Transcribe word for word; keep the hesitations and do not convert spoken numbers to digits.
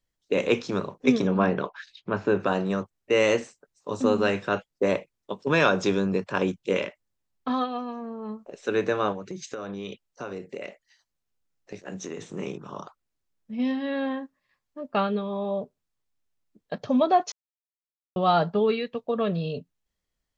で、駅の、駅の前の、まあ、スーパーに寄って、お惣菜買って、お米は自分で炊いて、ああ、それでまあもう適当に食べてって感じですね、今は。へえ。なんかあの、友達はどういうところに